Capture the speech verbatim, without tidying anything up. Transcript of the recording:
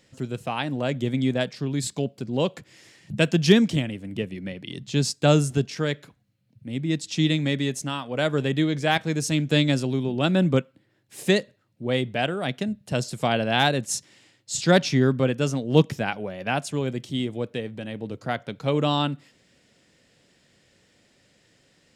through the thigh and leg, giving you that truly sculpted look that the gym can't even give you maybe. It just does the trick. Maybe it's cheating, maybe it's not, whatever. They do exactly the same thing as a Lululemon, but fit way better. I can testify to that. It's stretchier, but it doesn't look that way. That's really the key of what they've been able to crack the code on.